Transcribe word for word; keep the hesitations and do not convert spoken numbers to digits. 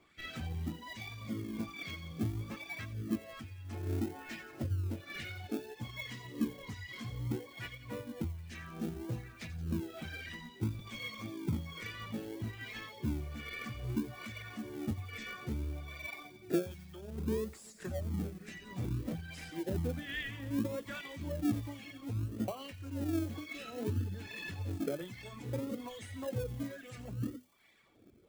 Si de tu vida ya no vuelvo a preguntarme, para encontrarnos no volviera